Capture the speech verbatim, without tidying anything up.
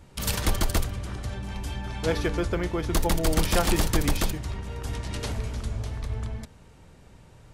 Last of Us também conhecido como Uncharted Triste.